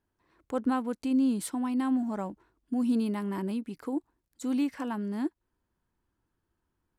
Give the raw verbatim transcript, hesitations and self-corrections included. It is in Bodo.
पद्मावतीनि समाइना महराव मुहिनि नांनानै बिखौ जुलि खालामनो